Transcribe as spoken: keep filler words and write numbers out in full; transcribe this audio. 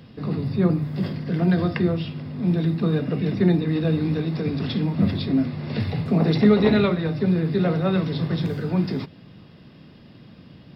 de corrupción en los negocios, un delito de apropiación indebida y un delito de intrusismo profesional. Como testigo tiene la obligación de decir la verdad de lo que sepa y se le pregunte.